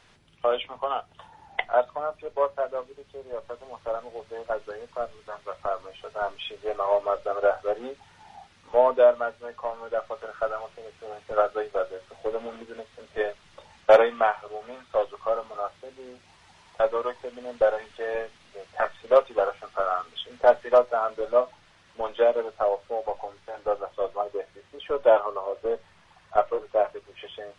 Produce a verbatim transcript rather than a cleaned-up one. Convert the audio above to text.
خواهش میکنم. عرض کنم که با تدابیری که ریاست محترم قوه قضاییه فرمودن و فرمایشات همیشگی مقام معظم رهبری، ما در مجموعه کانون دفاتر خدمات الکترونیکی قضایی وظیفه خودمون میدونستیم که برای محرومین سازوکار مناسبی تدارک ببینیم برای اینکه تفصیلاتی براشون فراهم بشه. این تفصیلات الحمدلله منجر به توافق با کمیته امداد و سازمان بهزیستی شد. در حال حاضر افراد تحت پوشش این